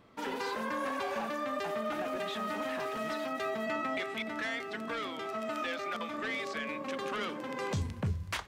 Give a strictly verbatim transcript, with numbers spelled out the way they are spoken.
If you came to groove, there's no reason to prove.